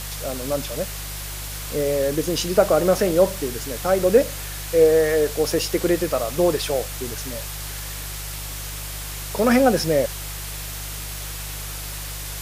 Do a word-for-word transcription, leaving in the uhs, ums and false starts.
あのなんでしょうね、えー、別に知りたくありませんよっていうですね態度で、えー、こう接してくれてたらどうでしょうっていうですね、この辺がですね